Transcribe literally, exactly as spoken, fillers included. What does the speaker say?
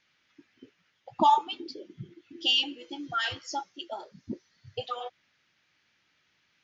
The comet came within miles of the Earth. It almost